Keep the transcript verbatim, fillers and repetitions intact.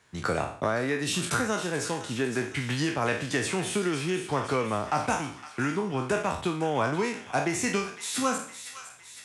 Nicolas. Ouais, il y a des chiffres très intéressants qui viennent d'être publiés par l'application se loger point com. À Paris, le nombre d'appartements à louer a baissé de soixante